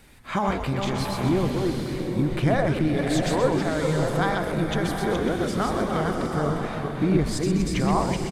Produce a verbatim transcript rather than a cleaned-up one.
How I can just feel you can be extraordinary in the fact that you just feel good. It's not like you have to go be a Steve Jobs.